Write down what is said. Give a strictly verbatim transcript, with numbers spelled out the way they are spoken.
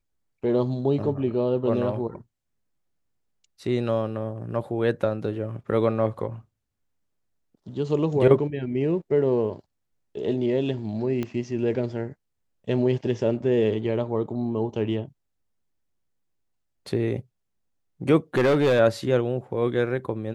pero es muy No, no complicado de aprender a jugar. conozco. Sí, no, no, no jugué tanto yo, pero conozco. Yo suelo jugar Yo, con mi amigo, pero el nivel es muy difícil de alcanzar. Es muy estresante llegar a jugar como me gustaría. sí, yo creo que así algún juego que recomiendo.